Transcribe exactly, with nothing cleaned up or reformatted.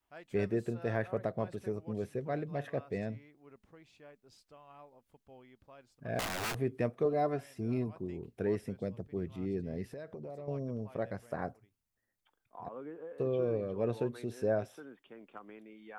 Hey, Perder Travis, trinta uh, reais I pra estar reckon com uma most princesa people como watching você vale Friday mais que a last pena. year would appreciate the style of football you played. It's the É, most houve exciting tempo que eu football, ganhava and uh, I think cinco, my três e personal cinquenta por opinion last dia, né? year Isso é quando eu was era I like to um play that round fracassado. footy. Oh, look, it's Tô- really Agora enjoyable. eu sou I de mean, as sucesso. soon as Ken come in, he